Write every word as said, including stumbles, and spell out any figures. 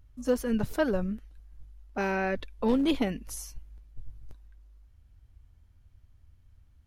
this in the film, but only hints.